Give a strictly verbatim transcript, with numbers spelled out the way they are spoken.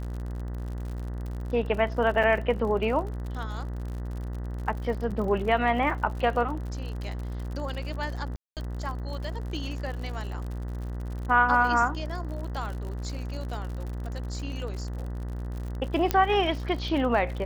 ठीक है, मैं इसको रगड़ रगड़ के धो रही हूँ। हाँ अच्छे से धो लिया मैंने, अब क्या करूँ? ठीक है, धोने के बाद अब तो चाकू होता है ना पील करने वाला, हाँ अब हाँ हाँ। इसके ना वो उतार दो, छिलके उतार दो, मतलब छील लो इसको। इतनी सारी इसके छीलूं बैठ के?